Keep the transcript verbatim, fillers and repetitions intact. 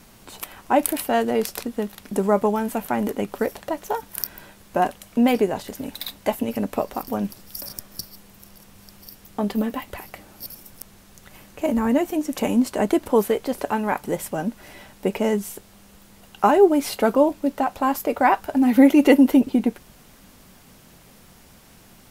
I prefer those to the, the rubber ones. I find that they grip better, but maybe that's just me. Definitely going to pop that one onto my backpack. Okay, now I know things have changed. I did pause it just to unwrap this one because I always struggle with that plastic wrap, and I really didn't think you'd